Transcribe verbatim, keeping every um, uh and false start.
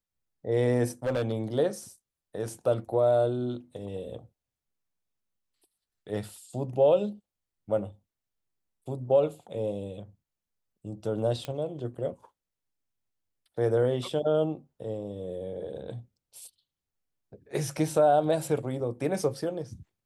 Es, bueno, en inglés es tal cual eh, eh, fútbol, bueno, fútbol eh, international, yo creo. Federation, eh, es que esa me hace ruido. ¿Tienes opciones?